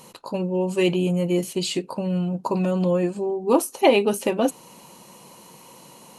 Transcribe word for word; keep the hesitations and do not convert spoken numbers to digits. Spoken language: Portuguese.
com o Wolverine ali, assistir com com meu noivo, gostei, gostei bas